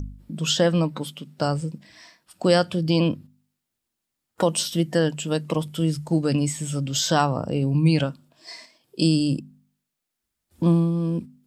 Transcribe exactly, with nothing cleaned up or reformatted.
душевна пустота, в която един по-чувствителен човек просто изгубен и се задушава и умира. И м-